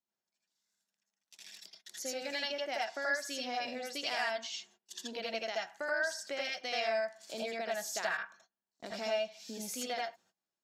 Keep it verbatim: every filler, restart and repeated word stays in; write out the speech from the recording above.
So you're going to get that first, see here's the edge, you're going to get that first bit there, and you're going to stop, okay? You see that